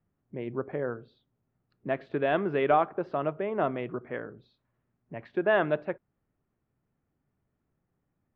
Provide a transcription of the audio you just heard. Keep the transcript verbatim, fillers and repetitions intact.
made repairs. Next to them, Zadok the son of Baana made repairs. Next to them, the